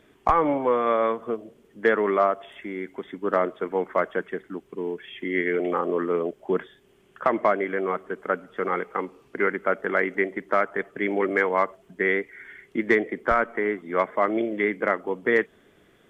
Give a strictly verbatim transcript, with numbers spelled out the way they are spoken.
Am uh, derulat și cu siguranță vom face acest lucru și în anul în curs. Campaniile noastre tradiționale, cam prioritate la identitate, primul meu act de identitate, ziua familiei, Dragobet,